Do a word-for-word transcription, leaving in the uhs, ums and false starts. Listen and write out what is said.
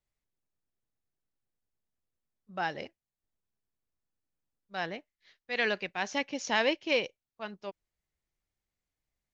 Vale, vale. Pero lo que pasa es que sabes que cuanto